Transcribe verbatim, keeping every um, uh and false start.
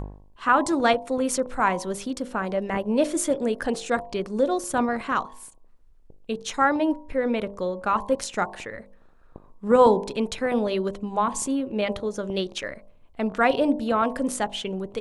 How delightfully surprised was he to find a magnificently constructed little summer house, a charming pyramidal Gothic structure, robed internally with mossy mantles of nature, and brightened beyond conception with the